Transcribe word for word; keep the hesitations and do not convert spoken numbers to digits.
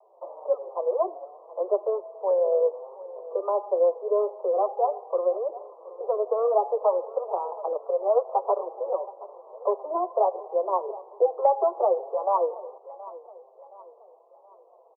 Qué pasa, Miguel. Entonces, pues, qué más que deciros que gracias por venir y sobre todo gracias a vosotros, a, a los premiados Casa Rufino. Cocina tradicional, un plato tradicional.